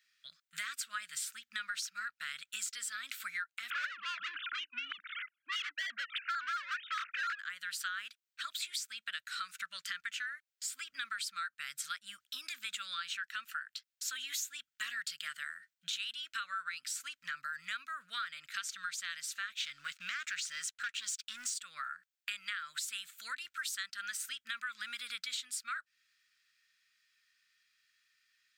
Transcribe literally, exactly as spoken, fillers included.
That's why the Sleep Number Smart Bed is designed for your every sleep needs. Need a bed that's firmer or softer on either side? Helps you sleep at a comfortable temperature? Sleep Number Smart Beds let you individualize your comfort, so you sleep better together. J D Power ranks Sleep Number number one in customer satisfaction with mattresses purchased in-store. And now, save forty percent on the Sleep Number Limited Edition Smart